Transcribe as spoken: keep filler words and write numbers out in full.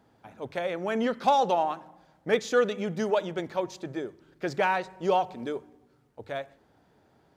Okay? And when you're called on, make sure that you do what you've been coached to do. Because, guys, you all can do it. Okay?